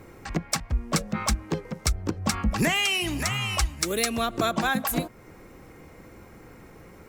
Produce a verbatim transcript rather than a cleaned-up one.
Name, name. Mure mwa papati.